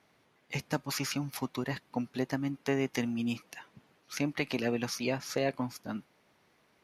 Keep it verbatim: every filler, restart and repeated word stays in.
Esta posición futura es completamente determinista, siempre que la velocidad sea constante.